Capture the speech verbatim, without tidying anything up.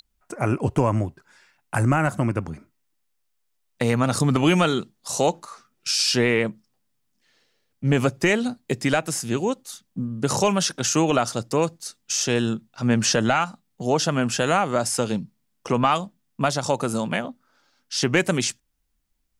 על אותו עמוד. על מה אנחנו מדברים? אנחנו מדברים על חוק שמבטל את עילת הסבירות בכל מה שקשור להחלטות של הממשלה, ראש הממשלה והשרים. כלומר, מה שהחוק הזה אומר, שבית המשפט